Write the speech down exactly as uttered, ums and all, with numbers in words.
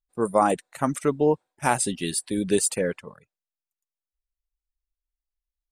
provide comfortable passages through this territory.